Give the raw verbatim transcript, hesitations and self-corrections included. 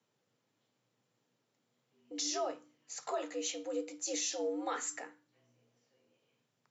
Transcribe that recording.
джой сколько еще будет идти шоу маска